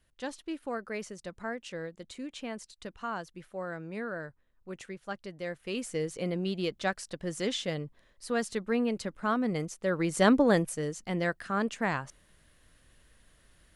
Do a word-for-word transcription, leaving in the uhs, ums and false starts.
Just before Grace's departure, the two chanced to pause before a mirror, which reflected their faces in immediate juxtaposition, so as to bring into prominence their resemblances and their contrasts.